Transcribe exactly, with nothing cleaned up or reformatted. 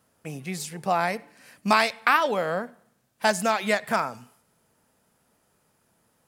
me?" Jesus replied, "My hour has not yet come.